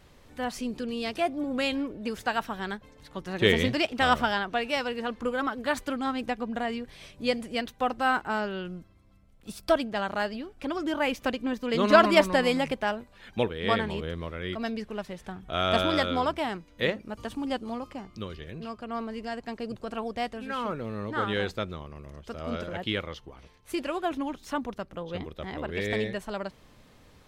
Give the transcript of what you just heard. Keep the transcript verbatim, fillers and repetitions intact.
de sintonia, aquest moment, dius, t'agafa gana. Escoltes aquesta sí. sintonia i t'agafa ah. gana. Per què? Perquè és el programa gastronòmic de Com Ràdio i ens, i ens porta el històric de la ràdio, que no vol dir res històric, no és dolent. No, no, Jordi no, no, Estadella, no, no. què tal? Molt bé, Bona molt nit. bé, bona nit. Com hem viscut la festa? Uh... T'has mullat molt o què? Eh? T'has mullat molt o què? No, gens. No, que no m'ha dit que han caigut quatre gotetes. No, no, no, no, no, quan no, jo he estat, no, no, no, estava aquí a resguard. Sí, trobo que els núvols s'han portat prou bé, portat eh? prou perquè bé. Aquesta nit de celebració.